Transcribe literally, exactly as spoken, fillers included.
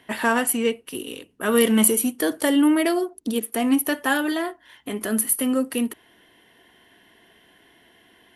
Trabajaba así de que, a ver, necesito tal número y está en esta tabla, entonces tengo que